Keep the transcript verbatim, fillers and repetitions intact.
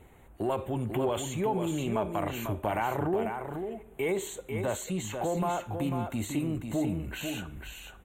La puntuació mínima per superar-lo és de sis coma vint-i-cinc punts.